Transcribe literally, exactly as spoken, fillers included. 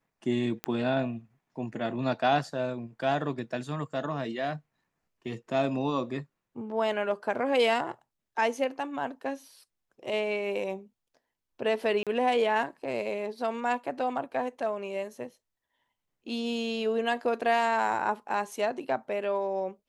que puedan comprar una casa, un carro. ¿Qué tal son los carros allá? ¿Qué está de moda o qué? Bueno, los carros allá, hay ciertas marcas eh, preferibles allá que son más que todo marcas estadounidenses y una que otra a- asiática, pero